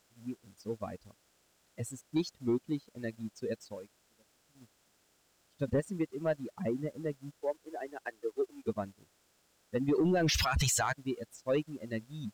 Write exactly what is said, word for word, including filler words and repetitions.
Energie und so weiter. Es ist nicht möglich, Energie zu erzeugen. Stattdessen wird immer die eine Energieform in eine andere umgewandelt. Wenn wir umgangssprachlich sagen, wir erzeugen Energie,